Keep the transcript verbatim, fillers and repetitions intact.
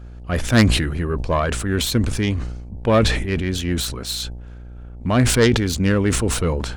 "I thank you," he replied, "for your sympathy, but it is useless. My fate is nearly fulfilled.